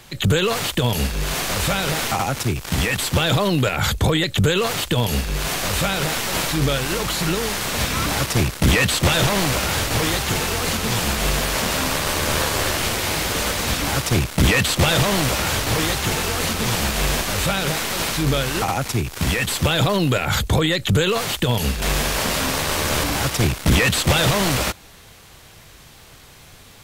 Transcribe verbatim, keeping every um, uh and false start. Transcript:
Beleuchtung. Fahrer A T. Jetzt bei Hornbach. Projekt Beleuchtung. Fahrer über Luxlo. A T. Jetzt bei Hornbach. Projekt Beleuchtung. A T. Jetzt bei Hornbach. Projekt Beleuchtung. Fahrer über A T. Jetzt bei Hornbach. Projekt Beleuchtung. A T. Jetzt bei Hornbach.